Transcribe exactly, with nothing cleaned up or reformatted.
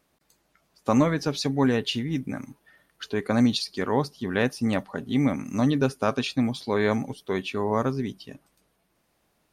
Становится все более очевидным, что экономический рост является необходимым, но недостаточным условием устойчивого развития.